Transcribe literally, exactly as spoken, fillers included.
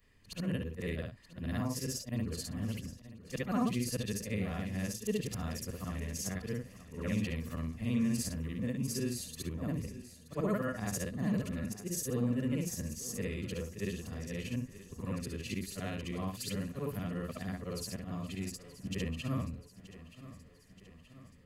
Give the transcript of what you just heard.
Primitive data analysis and risk management. Technology such as A I has digitized the finance sector, ranging from payments and remittances to lending. However, asset management is still in the nascent stage of digitization, according to the Chief Strategy Officer and co-founder of Acros Technologies, Jin Chung.